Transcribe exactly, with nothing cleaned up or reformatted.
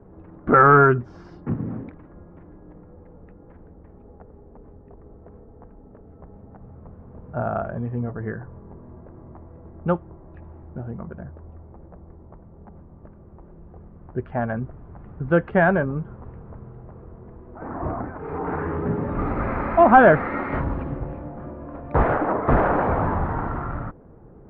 Birds. Uh, anything over here? Nope. Nothing over there. The cannon. The cannon. Oh, hi there.